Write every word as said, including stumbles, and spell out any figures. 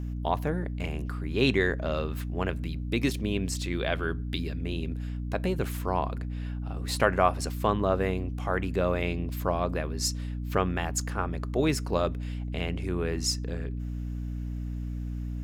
author and creator of one of the biggest memes to ever be a meme, Pepe the Frog, uh, who started off as a fun-loving, party-going frog that was from Matt's comic Boys Club, and who was uh,